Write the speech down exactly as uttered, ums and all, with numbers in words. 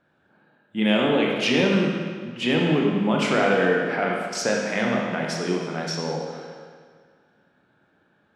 You know, like Jim, Jim would much rather have set Pam up nicely with a nice little